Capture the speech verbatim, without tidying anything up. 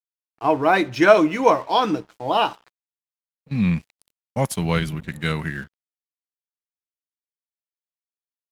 All right, Joe, you are on the clock. Hmm. Lots of ways we could go here.